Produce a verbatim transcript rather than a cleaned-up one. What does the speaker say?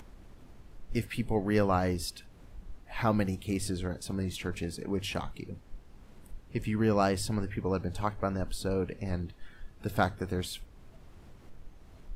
if people realized how many cases are at some of these churches, it would shock you. If you realize some of the people that have been talked about in the episode and the fact that there's